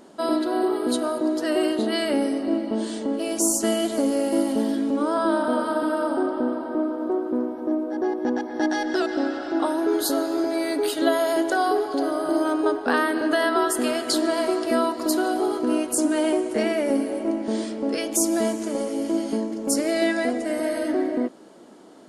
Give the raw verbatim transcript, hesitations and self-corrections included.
Çok derin hislerim var. Omzum yükle doldu ama bende vazgeçmek yoktu. Bitmedi, bitmedi, bitirmedim.